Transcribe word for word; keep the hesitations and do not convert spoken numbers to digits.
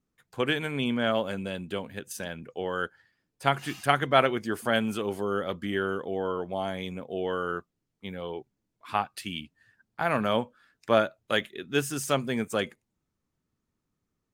put it in an email and then don't hit send, or talk to talk about it with your friends over a beer or wine or, you know, hot tea. I don't know, but like this is something that's like